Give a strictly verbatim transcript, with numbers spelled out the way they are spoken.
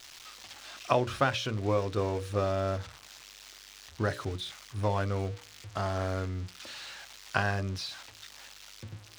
old-fashioned world of uh, records, vinyl, um, and